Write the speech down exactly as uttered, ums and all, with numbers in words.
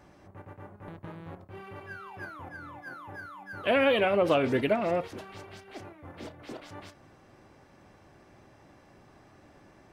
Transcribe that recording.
Ja, genau, das habe ich mir gedacht.